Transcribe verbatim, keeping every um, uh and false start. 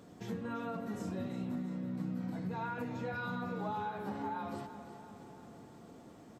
Nothing same. I got a job, a wife, a house.